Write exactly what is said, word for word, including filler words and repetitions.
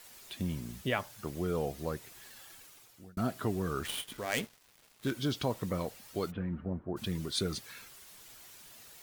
team. Yeah. The will, like we're not coerced. Right. Just talk about what James one fourteen, which says,